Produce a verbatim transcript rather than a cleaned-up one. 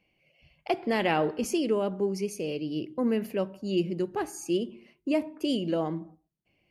Qed naraw isiru abbużi serji u minflok jieħdu passi jagħtilhom.